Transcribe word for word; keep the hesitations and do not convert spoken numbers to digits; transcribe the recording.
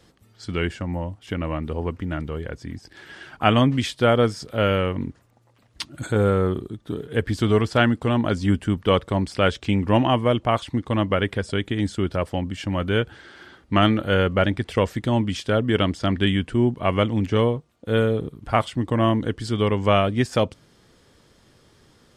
صدای شما شنونده ها و بیننده های عزیز. الان بیشتر از اپیزود رو سعی میکنم از یوتیوب دات کام اسلش کینگرام اول پخش میکنم برای کسایی که این سوء تفاهم پیش اومده. من برای اینکه ترافیکمو بیشتر بیارم سمت یوتیوب اول اونجا پخش میکنم اپیزودا رو و یه ساب